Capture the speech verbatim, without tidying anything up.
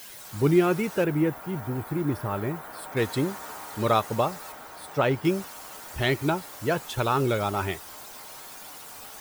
बुनियादी तरबियत की दूसरी मिसालें स्ट्रेचिंग, मुराकबा, स्ट्राइकिंग, फेंकना या छलांग लगाना हैं।